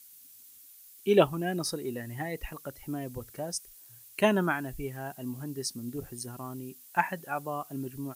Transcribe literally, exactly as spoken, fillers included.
إلى هنا نصل إلى نهاية حلقة حماية بودكاست. كان معنا فيها المهندس ممدوح الزهراني أحد أعضاء المجموعة